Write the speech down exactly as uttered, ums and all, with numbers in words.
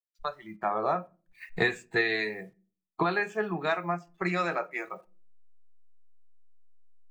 facilita, ¿verdad? Este, ¿cuál es el lugar más frío de la Tierra?